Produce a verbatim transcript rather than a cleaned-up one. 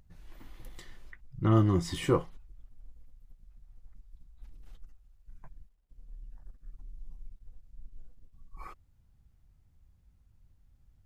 Non, non, c'est sûr.